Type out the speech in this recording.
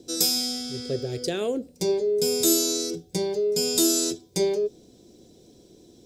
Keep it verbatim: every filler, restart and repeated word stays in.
You play back down.